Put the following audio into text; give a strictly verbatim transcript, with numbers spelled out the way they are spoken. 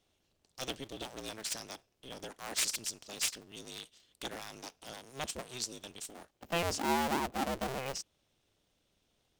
other people don't really understand that, you know, there are systems in place to really get around that uh, much more easily than before. There's all that better behaviors.